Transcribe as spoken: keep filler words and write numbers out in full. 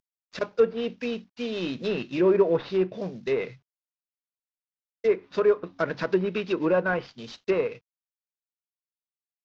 チャット ジーピーティー にいろいろ教え込んで、でそれをあのチャット ジーピーティー を占い師にして、